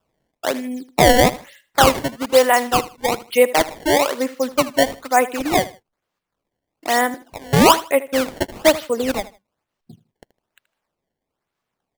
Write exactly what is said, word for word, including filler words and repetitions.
Um, or prices with airline like, like J PAT four, we fulfill this criteria and it will successfully run.